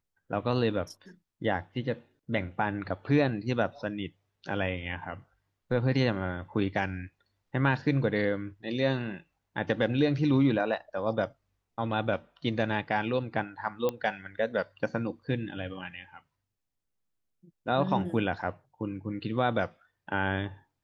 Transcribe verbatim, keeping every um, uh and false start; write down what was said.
เราก็เลยแบบอยากที่จะแบ่งปันกับเพื่อนที่แบบสนิทอะไรอย่างเงี้ยครับเพื่อเพื่อที่จะมาคุยกันให้มากขึ้นกว่าเดิมในเรื่องอาจจะเป็นเรื่องที่รู้อยู่แล้วแหละแต่ว่าแบบเอามาแบบจินตนาการร่วมกันทำร่วมกันมันก็แบบจะสนุกขึ้นอะไรประมาณเนี้ยครับแล้วอืของคุณล่ะม ครับคุณคุณคิดว่าแบบอ่า